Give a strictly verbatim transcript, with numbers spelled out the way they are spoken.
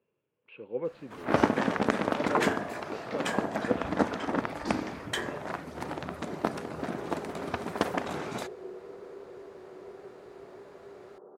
שרוב הציבור